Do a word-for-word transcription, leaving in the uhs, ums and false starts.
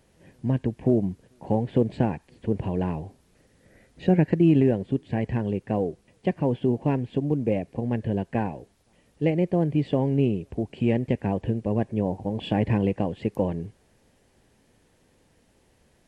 มาตุภูมิของชนชาติชนเผ่าลาวสารคดีเรื่องสุดสายทางเลเก่าจะเข้าสู่ความสมบูรณ์แบบของมันเทอละก้าวและในตอนที่สองนี้ผู้เขียนจะกล่าวถึงประวัติย่อของสายทางเลเก่าเสียก่อน